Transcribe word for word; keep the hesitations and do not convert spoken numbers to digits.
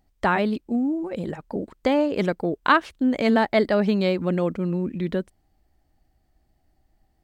dejlig uge, eller god dag, eller god aften, eller alt afhængig af, hvornår du nu lytter